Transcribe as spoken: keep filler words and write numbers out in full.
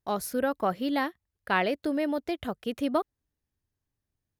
ଅସୁର କହିଲା, କାଳେ ତୁମେ ମୋତେ ଠକିଥିବ ।